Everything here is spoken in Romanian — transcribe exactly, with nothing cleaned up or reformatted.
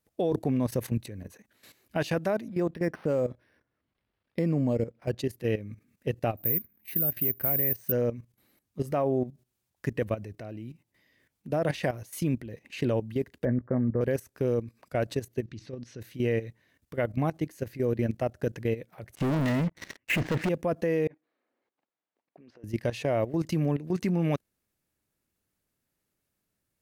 oricum nu o să funcționeze. Așadar, eu trec să enumăr aceste etape și la fiecare să îți dau câteva detalii, dar așa, simple și la obiect, pentru că îmi doresc ca acest episod să fie pragmatic, să fie orientat către acțiune și să fie poate, cum să zic așa, ultimul, ultimul motiv.